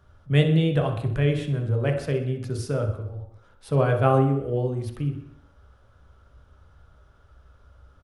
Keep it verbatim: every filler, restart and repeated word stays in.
Men need occupation and Alexei needs a circle, so I value all these people.